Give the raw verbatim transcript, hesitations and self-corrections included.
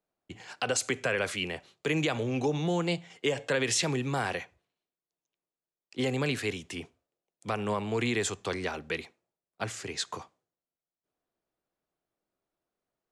ad aspettare la fine. Prendiamo un gommone e attraversiamo il mare. Gli animali feriti vanno a morire sotto agli alberi, al fresco.